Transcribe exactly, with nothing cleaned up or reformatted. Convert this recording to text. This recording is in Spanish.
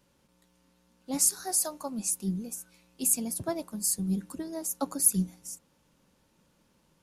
Las hojas son comestibles y se las puede consumir crudas o cocidas.